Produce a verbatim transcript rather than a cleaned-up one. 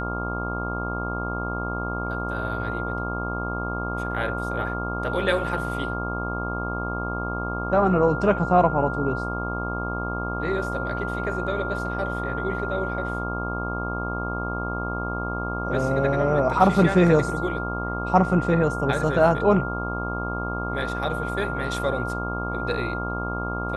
لا ده غريبة دي، مش عارف بصراحة. طب قول لي أول حرف فيها. ده انا لو قلت لك هتعرف على طول يا اسطى. ليه يا اسطى؟ ما أكيد في كذا دولة بنفس الحرف، يعني قول كده أول حرف بس كده كمان. ما آه، حرف نتغشش الف يعني، يا خليك اسطى. رجولة. حرف الف يا اسطى، بس عارف هت- الف. هتقولها. ماشي حرف الف. ماشي فرنسا مبدئيا.